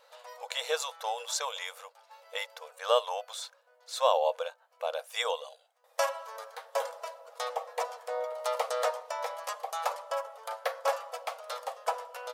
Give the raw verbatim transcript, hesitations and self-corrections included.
o que resultou no seu livro Heitor Villa-Lobos, sua obra para violão.